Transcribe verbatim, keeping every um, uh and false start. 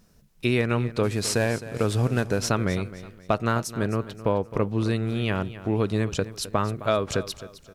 I jenom to, že se rozhodnete sami patnáct minut po probuzení a půl hodiny před, spánk, uh, před